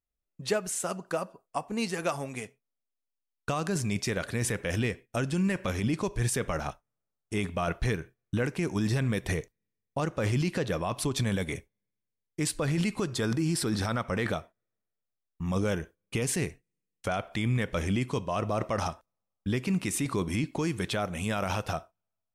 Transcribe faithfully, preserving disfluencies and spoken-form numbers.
जब सब कप अपनी जगह होंगे। कागज नीचे रखने से पहले अर्जुन ने पहेली को फिर से पढ़ा। एक बार फिर लड़के उलझन में थे और पहेली का जवाब सोचने लगे। इस पहेली को जल्दी ही सुलझाना पड़ेगा, मगर कैसे? फैब टीम ने पहेली को बार बार पढ़ा, लेकिन किसी को भी कोई विचार नहीं आ रहा था।